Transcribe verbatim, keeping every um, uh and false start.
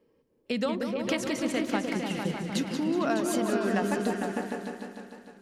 Et donc, qu'est-ce que c'est cette fac que tu fais? Du coup, euh, c'est le- la fac de